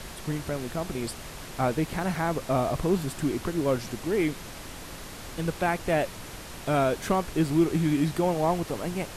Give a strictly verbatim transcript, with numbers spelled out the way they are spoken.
green-friendly companies, uh, they kind of have uh, opposed this to a pretty large degree. And the fact that uh, Trump is he's going along with them, and yet